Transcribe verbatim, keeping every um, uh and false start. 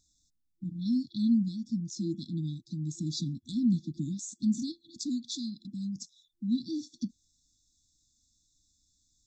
Hello and welcome to the Internet Conversation. I'm Nicola Gross, and today I want to talk to you about what if